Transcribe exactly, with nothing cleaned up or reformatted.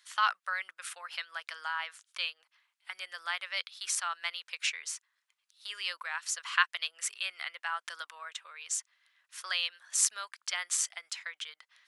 Thought burned before him like a live thing, and in the light of it he saw many pictures, heliographs of happenings in and about the laboratories. Flame, smoke dense and turgid,